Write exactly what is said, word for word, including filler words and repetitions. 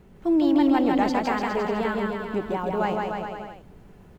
พรุ่งนี้มันวันหยุดราชการหรือยังหยุดยาวด้วย